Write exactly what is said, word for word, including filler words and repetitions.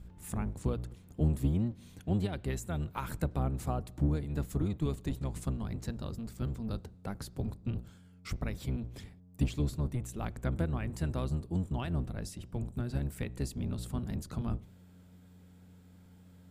Frankfurt und Wien. Und ja, gestern Achterbahnfahrt pur. In der Früh durfte ich noch von neunzehntausendfünfhundert DAX-Punkten sprechen. Die Schlussnotiz lag dann bei neunzehntausendneununddreißig Punkten, also ein fettes Minus von eins Komma